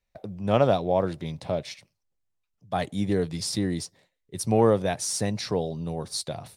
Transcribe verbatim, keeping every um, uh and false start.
none of that water is being touched by either of these series. It's more of that central north stuff.